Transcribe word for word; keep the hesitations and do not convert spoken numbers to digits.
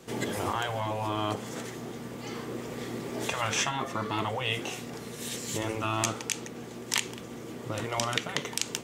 And I will uh, give it a shot for about a week and uh, let you know what I think.